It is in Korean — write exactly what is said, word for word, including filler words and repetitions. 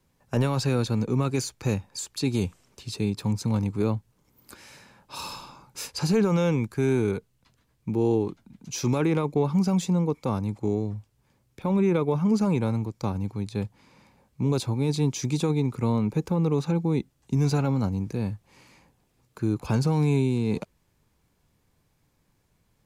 안녕하세요. 저는 음악의 숲의 숲지기 디제이 정승환이고요. 하, 사실 저는 그 뭐 주말이라고 항상 쉬는 것도 아니고 평일이라고 항상 일하는 것도 아니고 이제 뭔가 정해진 주기적인 그런 패턴으로 살고 있는 사람은 아닌데 그 관성이